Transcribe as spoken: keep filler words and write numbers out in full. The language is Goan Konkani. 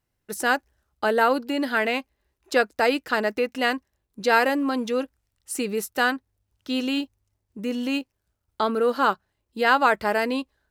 वर्सांत अलाउद्दीन हाणें चगताई खानतेंतल्यान जारन मंजूर, सिविस्तान, किली, दिल्ली, अमरोहा ह्या वाठारांनी